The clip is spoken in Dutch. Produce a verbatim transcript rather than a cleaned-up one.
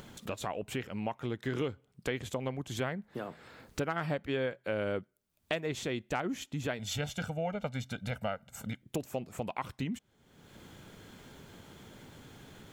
Dat zou op zich een makkelijkere tegenstander moeten zijn. Ja. Daarna heb je uh, N E C thuis. Die zijn zesde geworden. Dat is de, zeg maar tot van, van de acht teams.